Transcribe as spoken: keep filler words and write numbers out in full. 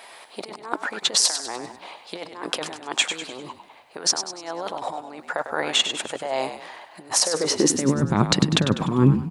He did not preach a sermon. He did not give them much reading. It was only a little homely preparation for the day and the services they were about to enter upon.